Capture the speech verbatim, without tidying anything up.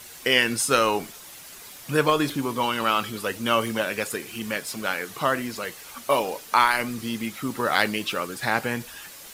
And so they have all these people going around. He was like, no, he met, I guess like, he met some guy at the party. He's like, oh, I'm D B Cooper. I made sure all this happened.